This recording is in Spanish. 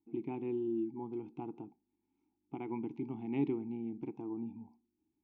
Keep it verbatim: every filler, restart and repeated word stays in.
aplicar el modelo startup para convertirnos en héroes ni en protagonismo.